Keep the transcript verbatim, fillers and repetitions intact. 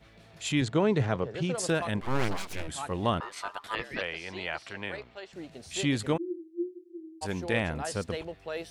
She is going to have a pizza and orange juice for lunch at the cafe in the afternoon. She is going to and dance at the